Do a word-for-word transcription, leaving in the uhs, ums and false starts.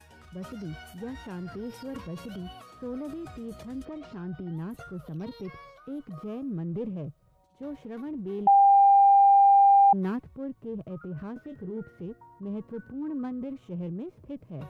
बसदी यह शांतेश्वर बसदी सोलहवें तीर्थंकर शांतिनाथ को समर्पित एक जैन मंदिर है जो श्रवण बेल नाथपुर के ऐतिहासिक रूप से महत्वपूर्ण मंदिर शहर में स्थित है।